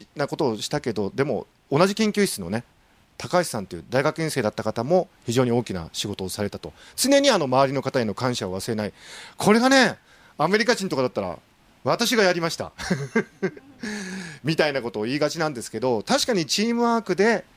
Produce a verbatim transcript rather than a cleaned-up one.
なことをしたけど、でも同じ研究室のね高橋さんという大学院生だった方も非常に大きな仕事をされたと。常にあの周りの方への感謝を忘れない。これがねアメリカ人とかだったら私がやりましたみたいなことを言いがちなんですけど、確かにチームワークで